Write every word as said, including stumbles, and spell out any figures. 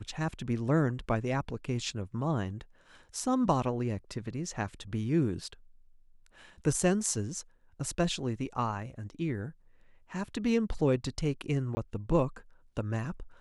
which have to be learned by the application of mind, some bodily activities have to be used. The senses, especially the eye and ear, have to be employed to take in what the book, the map,